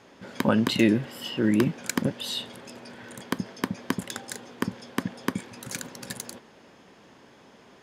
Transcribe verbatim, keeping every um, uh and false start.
One, two, three. Whoops.